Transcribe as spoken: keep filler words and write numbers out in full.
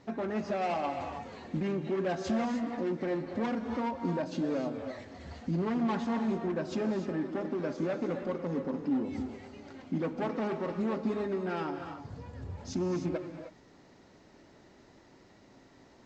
Con esa vinculación entre el puerto y la ciudad. Y no hay mayor vinculación entre el puerto y la ciudad que los puertos deportivos. Y los puertos deportivos tienen una significación